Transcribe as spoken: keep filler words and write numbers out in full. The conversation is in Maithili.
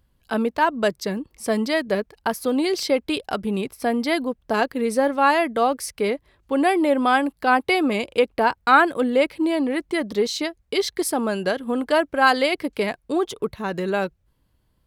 अमिताभ बच्चन, संजय दत्त आ सुनील शेट्टी अभिनीत संजय गुप्ताक 'रिजर्वायर डॉग्स' के पुनर्निर्माण 'कांटे' मे एकटा आन उल्लेखनीय नृत्य दृश्य 'इश्क समुंदर' हुनकर प्रालेखकेँ ऊँच उठा देलक।